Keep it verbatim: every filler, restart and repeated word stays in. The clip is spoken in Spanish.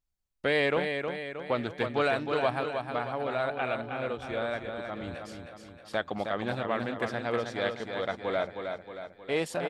Pero, pero cuando estés volando vas a, vas a volar a la misma velocidad a la que tú caminas. O sea, como caminas normalmente, esa es la velocidad que podrás volar. Esa